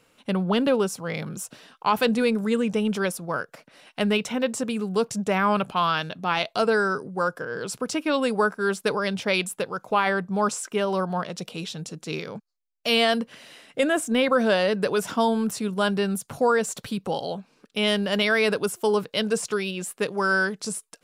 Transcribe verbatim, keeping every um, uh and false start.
in windowless rooms, often doing really dangerous work. And they tended to be looked down upon by other workers, particularly workers that were in trades that required more skill or more education to do. And in this neighborhood that was home to London's poorest people, in an area that was full of industries that were just